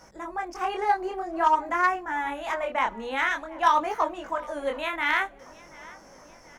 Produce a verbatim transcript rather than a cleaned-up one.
แล้วมันใช่เรื่องที่มึงยอมได้ไหมอะไรแบบนี้มึงยอมให้เขามีคนอื่นเนี่ยนะ